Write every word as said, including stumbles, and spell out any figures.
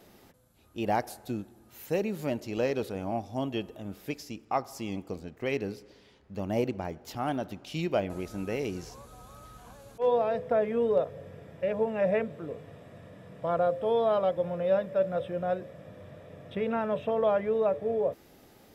It adds to thirty ventilators and one hundred fifty oxygen concentrators donated by China to Cuba in recent days. Toda esta ayuda es un ejemplo para toda la comunidad internacional. China no solo ayuda a Cuba.